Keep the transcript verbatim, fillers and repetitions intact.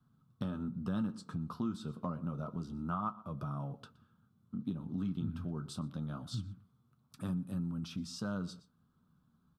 And then it's conclusive. All right, no, that was not about, you know, leading mm-hmm. towards something else. Mm-hmm. And and when she says,